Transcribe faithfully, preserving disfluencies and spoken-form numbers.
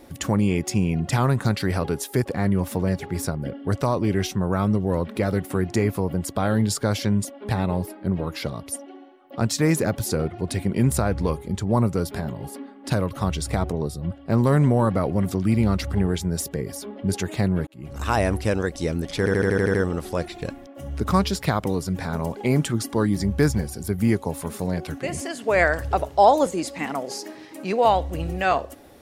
of twenty eighteen, Town and Country held its fifth annual Philanthropy Summit, where thought leaders from around the world gathered for a day full of inspiring discussions, panels, and workshops. On today's episode, we'll take an inside look into one of those panels, titled Conscious Capitalism, and learn more about one of the leading entrepreneurs in this space, Mister Ken Rickey. Hi, I'm Ken Rickey. I'm the chairman of FlexJet. The Conscious Capitalism panel aimed to explore using business as a vehicle for philanthropy. This is where, of all of these panels, you all, we know,